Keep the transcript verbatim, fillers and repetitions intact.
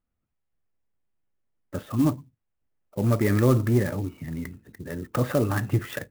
بس هم هم بيعملوها كبيرة قوي يعني ال- ال- الطاسة اللي عندي مش